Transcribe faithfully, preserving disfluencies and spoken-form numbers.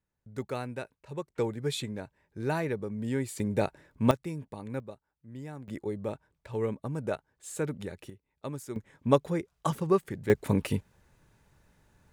ꯗꯨꯀꯥꯟꯗ ꯊꯕꯛ ꯇꯧꯔꯤꯕꯁꯤꯡꯅ ꯂꯥꯏꯔꯕ ꯃꯤꯑꯣꯏꯁꯤꯡꯗ ꯃꯇꯦꯡ ꯄꯥꯡꯅꯕ ꯃꯤꯌꯥꯝꯒꯤ ꯑꯣꯏꯕ ꯊꯧꯔꯝ ꯑꯃꯗ ꯁꯔꯨꯛ ꯌꯥꯈꯤ ꯑꯃꯁꯨꯡ ꯃꯈꯣꯏ ꯑꯐꯕ ꯐꯤꯗꯕꯦꯛ ꯐꯪꯈꯤ꯫